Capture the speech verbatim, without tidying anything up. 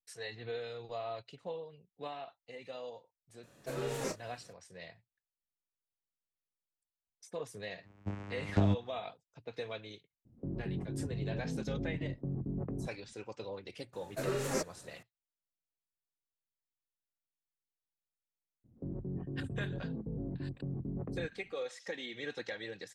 ですね、自分は基本は映画をずっと流してますね。そうですね。映画を、まあ、片手間に何か常に流した状態で作業することが多いんで、結構見てると思いますね。それ結構しっかり見るときは見るんです